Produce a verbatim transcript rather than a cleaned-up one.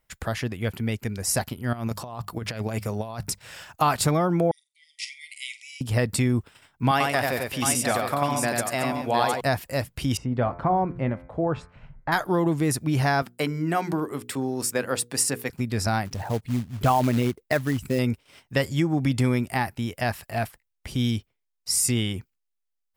pressure that you have to make them the second you're on the clock, which I like a lot. Uh, to learn more, head to my f f p c dot com. That's M Y F F P C dot com. And of course, at RotoViz, we have a number of tools that are specifically designed to help you dominate everything that you will be doing at the F F P C.